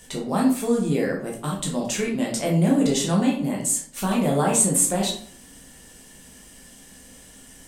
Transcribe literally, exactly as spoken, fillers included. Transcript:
To one full year with optimal treatment and no additional maintenance. Find a licensed specialist.